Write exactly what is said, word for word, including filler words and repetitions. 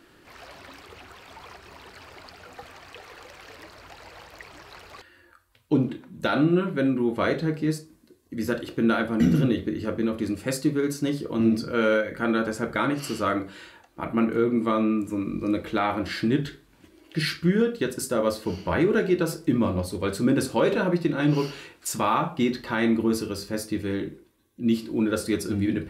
Und dann, wenn du weitergehst, wie gesagt, ich bin da einfach nicht drin. Ich bin, ich bin auf diesen Festivals nicht und äh, kann da deshalb gar nichts zu sagen. Hat man irgendwann so, so einen klaren Schnitt gespürt? Jetzt ist da was vorbei oder geht das immer noch so? Weil zumindest heute habe ich den Eindruck, zwar geht kein größeres Festival nicht, ohne dass du jetzt irgendwie eine